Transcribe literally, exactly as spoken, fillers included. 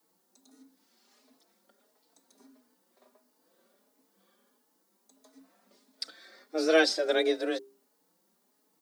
Здравствуйте, дорогие друзья.